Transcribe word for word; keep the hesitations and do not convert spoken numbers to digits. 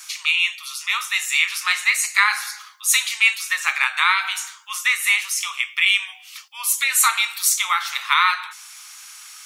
sentimentos, os meus desejos, mas nesse caso, os sentimentos desagradáveis, os desejos que eu reprimo, os pensamentos que eu acho errado.